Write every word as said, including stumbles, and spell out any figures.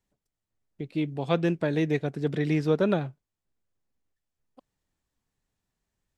क्योंकि बहुत दिन पहले ही देखा था जब रिलीज हुआ था ना।